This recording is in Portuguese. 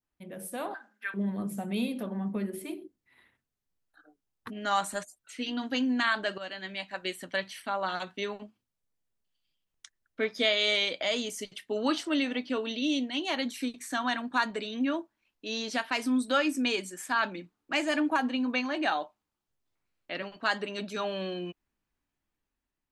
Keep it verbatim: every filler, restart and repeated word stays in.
Recomendação de algum lançamento, alguma coisa assim? Nossa, sim, não vem nada agora na minha cabeça pra te falar, viu? Porque é, é isso, tipo, o último livro que eu li nem era de ficção, era um quadrinho e já faz uns dois meses, sabe? Mas era um quadrinho bem legal. Era um quadrinho de um